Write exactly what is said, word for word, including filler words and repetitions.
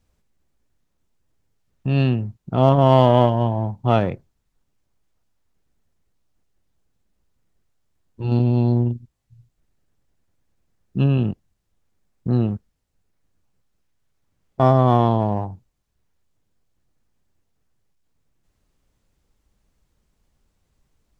うん。ああ、ああ、はい。うーん。うん。うん。ああ。